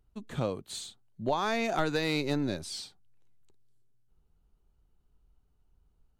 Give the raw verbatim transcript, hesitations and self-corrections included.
blue coats. Why are they in this?